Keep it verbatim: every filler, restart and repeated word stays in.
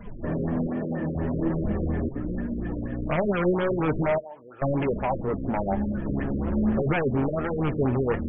I only remember with Mall, Zombie Apocalypse Mall. There's never anything here.